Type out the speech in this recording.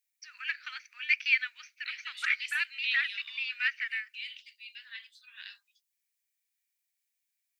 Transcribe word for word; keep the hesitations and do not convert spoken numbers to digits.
تقول لك خلاص باقول لك إيه، أنا بُص روح إحنا مش في صلّح لي ناس بقى بمِيّة ألف الدنيا، جنيه آه، إحنا مثلًا. الجلد بيبان عليه بسرعة أوي.